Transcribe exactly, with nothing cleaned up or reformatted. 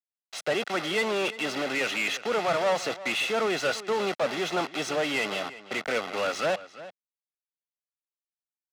Старик в одеянии из медвежьей шкуры ворвался в пещеру и застыл неподвижным изваянием, прикрыв глаза